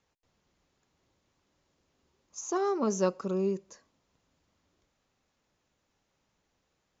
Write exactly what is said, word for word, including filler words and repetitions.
самый закрыт